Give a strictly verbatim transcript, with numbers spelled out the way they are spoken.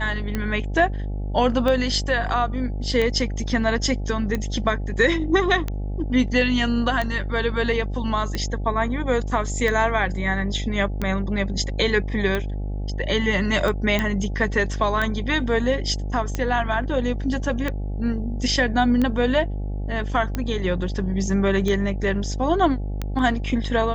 yani bilmemekte. Orada böyle işte abim şeye çekti, kenara çekti onu, dedi ki bak dedi. Büyüklerin yanında hani böyle böyle yapılmaz işte falan gibi böyle tavsiyeler verdi. Yani hani şunu yapmayalım, bunu yapın, işte el öpülür, işte elini öpmeye hani dikkat et falan gibi böyle işte tavsiyeler verdi. Öyle yapınca tabii dışarıdan birine böyle farklı geliyordur tabii bizim böyle geleneklerimiz falan, ama hani kültürel